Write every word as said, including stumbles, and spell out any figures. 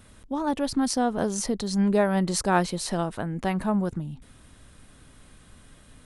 While I dress myself as a citizen, go and disguise yourself, and then come with me.